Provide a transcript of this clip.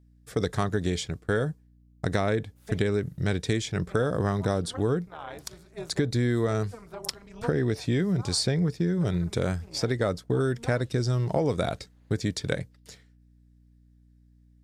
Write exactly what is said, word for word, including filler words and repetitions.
for the Congregation of Prayer, a guide for daily meditation and prayer around God's Word. It's good to uh, pray with you and to sing with you and uh, study God's Word, catechism, all of that with you today.